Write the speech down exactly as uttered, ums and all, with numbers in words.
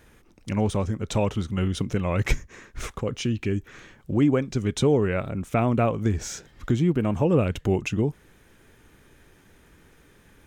And also I think the title is going to do something like, quite cheeky, we went to Victoria and found out this, because you've been on holiday to Portugal.